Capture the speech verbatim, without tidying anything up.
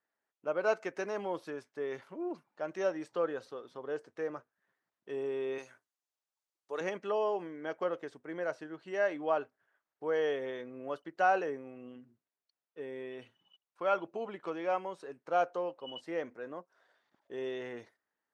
La verdad que tenemos este, uh, cantidad de historias so- sobre este tema. Eh, por ejemplo, me acuerdo que su primera cirugía igual fue en un hospital, en, un- eh, fue algo público, digamos, el trato como siempre, ¿no? Eh,